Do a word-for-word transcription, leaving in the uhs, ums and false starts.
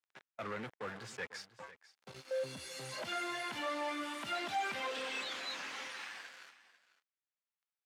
I'll run a quarter to six.